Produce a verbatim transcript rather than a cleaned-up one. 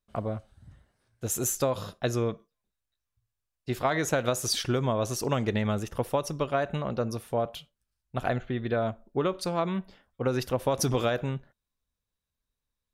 Aber das ist doch, also die Frage ist halt, was ist schlimmer, was ist unangenehmer, sich darauf vorzubereiten und dann sofort nach einem Spiel wieder Urlaub zu haben oder sich darauf vorzubereiten